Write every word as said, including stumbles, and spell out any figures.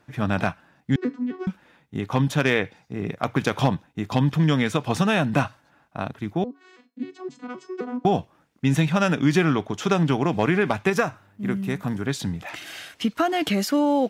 변하다. 이 검찰의 이 앞글자 검, 이 검통령에서 벗어나야 한다. 아, 그리고 오, 민생 현안의 의제를 놓고 초당적으로 머리를 맞대자 이렇게 음. 강조를 했습니다. 비판을 계속